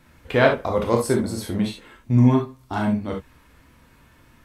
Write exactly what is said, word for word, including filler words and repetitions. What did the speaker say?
kehrt, aber trotzdem ist es für mich nur ein